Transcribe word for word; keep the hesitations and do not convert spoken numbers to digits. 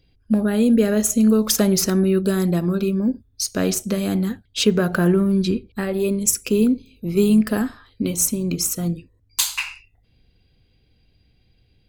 Mu bayimbi abasinga okusanyusa mu Uganda mulimu Spice Diana, Shiba Kalungi, Alien Skin, Vinka ne Cindy Sanyu.